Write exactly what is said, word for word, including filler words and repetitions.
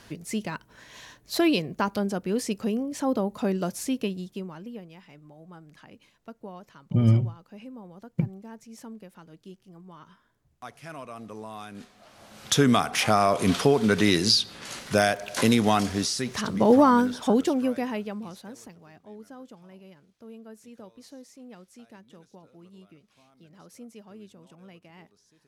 員資格。雖然達頓就表示佢已經收到佢律師嘅意見，話呢樣嘢係冇問題，不過譚寶就話佢希望獲得更加資深嘅法律意見咁話。I cannot underline too much how important it is that anyone who seeks to be prime minister。譚寶話好重要嘅係任何想成為澳洲總理嘅人都應該知道必須先有資格做國會議員，然後先至可以做總理嘅。